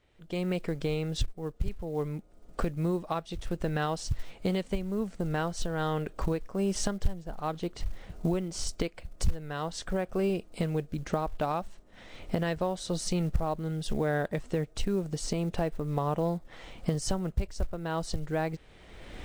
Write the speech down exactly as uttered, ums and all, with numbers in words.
Game Maker games where people were could move objects with the mouse, and if they move the mouse around quickly, sometimes the object wouldn't stick to the mouse correctly and would be dropped off. And I've also seen problems where if they're two of the same type of model and someone picks up a mouse and drags